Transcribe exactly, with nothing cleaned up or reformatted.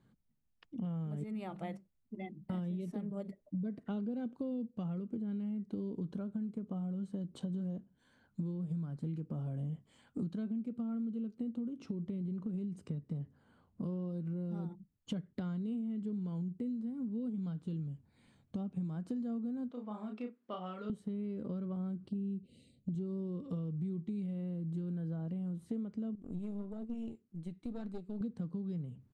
हाँ मजे नहीं आ पाए थे रहने- हाँ, ऐसे ये तो। सन बहुत ज्यादा। बट अगर आपको पहाड़ों पे जाना है तो उत्तराखंड के पहाड़ों से अच्छा जो है वो हिमाचल के पहाड़ हैं। उत्तराखंड के पहाड़ मुझे लगते हैं थोड़े छोटे हैं, जिनको हिल्स कहते हैं। और हाँ चट्टानें हैं जो माउंटेन्स हैं वो हिमाचल में। तो आप हिमाचल जाओगे ना तो वहाँ के पहाड़ों से और वहाँ की जो ब्यूटी है, जो नज़ारे हैं, उससे मतलब ये होगा कि जितनी बार देखोगे थकोगे नहीं।